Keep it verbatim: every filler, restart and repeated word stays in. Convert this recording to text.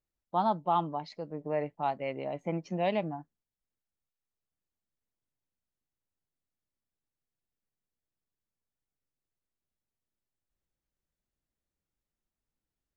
bana bambaşka duygular ifade ediyor. Senin için de öyle mi?